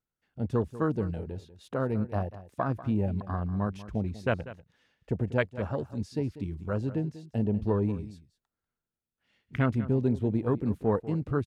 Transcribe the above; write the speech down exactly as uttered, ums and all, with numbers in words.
until further notice starting at five p.m. on March twenty-seventh to protect the health and safety of residents and employees. County buildings will be open for in-person